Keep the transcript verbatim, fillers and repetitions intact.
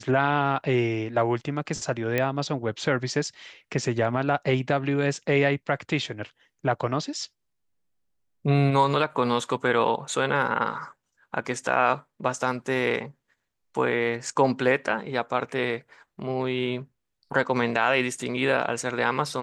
la, eh, la última que salió de Amazon Web Services, que se llama la A W S A I Practitioner. ¿La conoces? No, no la conozco, pero suena a, a que está bastante, pues, completa y aparte muy recomendada y distinguida al ser de Amazon.